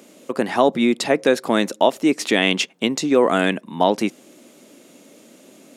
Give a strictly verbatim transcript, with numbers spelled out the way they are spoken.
It can help you take those coins off the exchange into your own multi